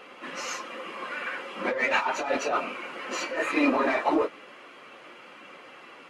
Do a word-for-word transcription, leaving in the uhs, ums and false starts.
Very hot item, especially when I quit.